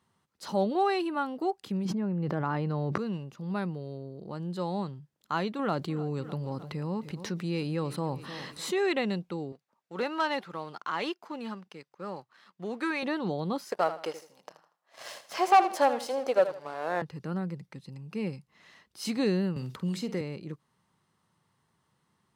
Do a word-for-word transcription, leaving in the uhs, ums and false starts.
정오의 희망곡 김신영입니다. 라인업은 정말 뭐 완전 아이돌 라디오였던 것 같아요. 비투비에 이어서 수요일에는 또 오랜만에 돌아온 아이콘이 함께했고요. 목요일은 원어스가 함께했습니다. 새삼참 신디가 정말 대단하게 느껴지는 게 지금 동시대에 이렇게